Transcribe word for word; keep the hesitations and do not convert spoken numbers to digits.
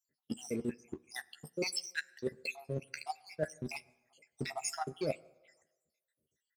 el